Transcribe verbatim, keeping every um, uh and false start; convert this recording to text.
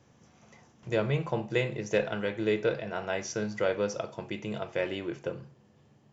their main complaint is that unregulated and unlicensed drivers are competing unfairly with them